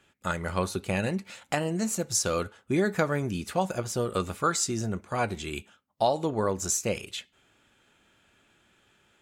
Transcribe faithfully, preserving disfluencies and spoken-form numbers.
I'm your host, Lucannon, and in this episode, we are covering the twelfth episode of the first season of Prodigy, All the World's a Stage.